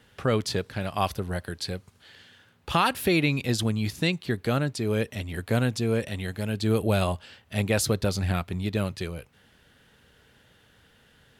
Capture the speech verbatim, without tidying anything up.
pro tip, kind of off the record tip. Pod fading is when you think you're going to do it and you're going to do it and you're going to do it well. And guess what doesn't happen? You don't do it.